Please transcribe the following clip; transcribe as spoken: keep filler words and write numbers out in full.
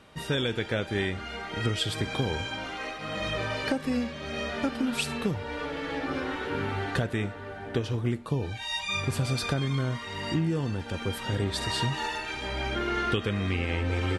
Θέλετε κάτι δροσιστικό, κάτι απολαυστικό, κάτι τόσο γλυκό που θα σας κάνει να λιώνετε από ευχαρίστηση? Τότε μία είναι η